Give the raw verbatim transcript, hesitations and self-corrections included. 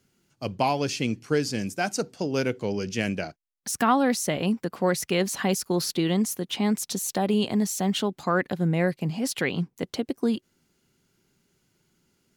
abolishing prisons. That's a political agenda. Scholars say the course gives high school students the chance to study an essential part of American history that typically